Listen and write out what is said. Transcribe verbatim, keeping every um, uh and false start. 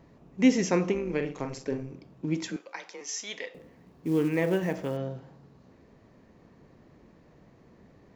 This is something very constant, which I can see that you will never have a